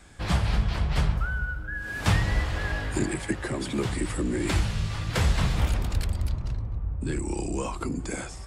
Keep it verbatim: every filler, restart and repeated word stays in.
And if it comes looking for me, they will welcome death.